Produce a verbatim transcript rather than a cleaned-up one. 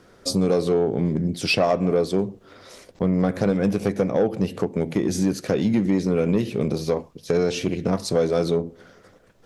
oder so, um ihm zu schaden oder so. Und man kann im Endeffekt dann auch nicht gucken, okay, ist es jetzt K I gewesen oder nicht? Und das ist auch sehr, sehr schwierig nachzuweisen. Also